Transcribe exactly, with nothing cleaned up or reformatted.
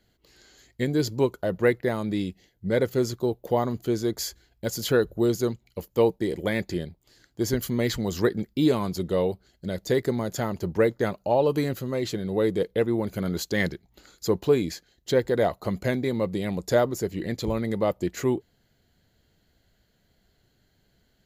In this book, I break down the metaphysical, quantum physics, esoteric wisdom of Thoth the Atlantean. This information was written eons ago, and I've taken my time to break down all of the information in a way that everyone can understand it. So please, check it out. Compendium of the Emerald Tablets if you're into learning about the true